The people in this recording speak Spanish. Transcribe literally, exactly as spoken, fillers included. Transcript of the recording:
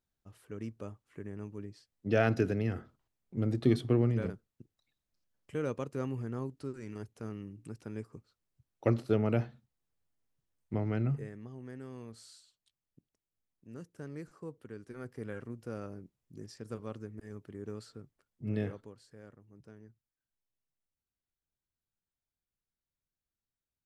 a Floripa, Florianópolis. Ya antes tenía. Me han dicho que es súper bonito. Claro. Claro, aparte vamos en auto y no es tan, no es tan lejos. ¿Cuánto te demoras? Más o menos. Eh, más o menos no es tan lejos, pero el tema es que la ruta de cierta parte es medio peligrosa porque Ya. va por cerros, montañas.